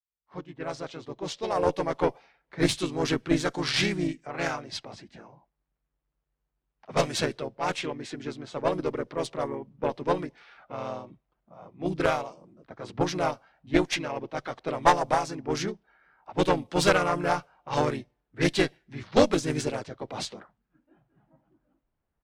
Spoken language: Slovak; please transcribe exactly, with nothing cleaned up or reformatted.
chodiť raz za čas do kostola, ale o tom, ako Kristus môže prísť ako živý, reálny spasiteľ. A veľmi sa jej to páčilo, myslím, že sme sa veľmi dobre porozprávali, bola to veľmi uh, múdra, taká zbožná dievčina, alebo taká, ktorá mala bázeň Božiu, a potom pozerá na mňa a hovorí, viete, vy vôbec nevyzeráte ako pastor.